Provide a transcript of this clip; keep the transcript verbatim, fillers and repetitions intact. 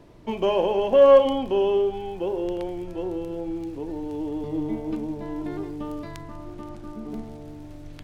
Boom, boom, boom, boom.